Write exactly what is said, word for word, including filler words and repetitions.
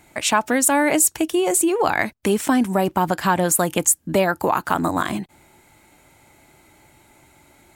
Shoppers are as picky as you are. They find ripe avocados like it's their guac on the line.